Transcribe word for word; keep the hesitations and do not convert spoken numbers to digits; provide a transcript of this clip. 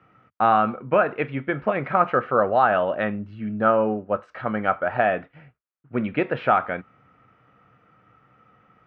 Um, but if you've been playing Contra for a while and you know what's coming up ahead, when you get the shotgun,